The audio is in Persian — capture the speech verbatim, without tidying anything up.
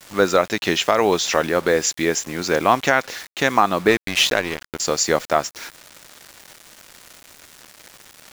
وزارت کشور استرالیا به اس بی اس نیوز اعلام کرد که منابع بیشتری اختصاص یافته است.